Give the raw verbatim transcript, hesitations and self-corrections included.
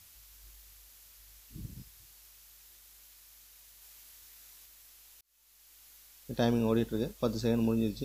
Timing ஓடிட்டுருக்கு. பத்து second முடிஞ்சிருச்சு.